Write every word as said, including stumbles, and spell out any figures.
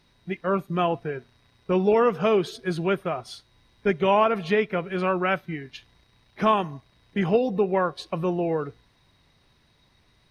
the earth melted. The Lord of hosts is with us. The God of Jacob is our refuge. Come, behold the works of the Lord,